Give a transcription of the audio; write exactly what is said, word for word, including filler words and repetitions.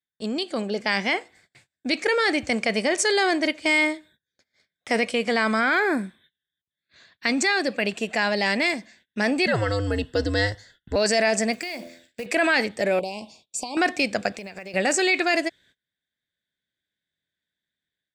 இன்னைக்கு உங்களுக்காக விக்ரமாதித்தன் கதைகள் சொல்ல வந்திருக்கேன். கதை கேட்கலாமா? அஞ்சாவது படிக்கு காவலான மந்திர மனோன்மணி பதுமை போஜராஜனுக்கு விக்ரமாதித்தரோட சாமர்த்தியத்தை பற்றின கதைகளை சொல்லிட்டு வருது.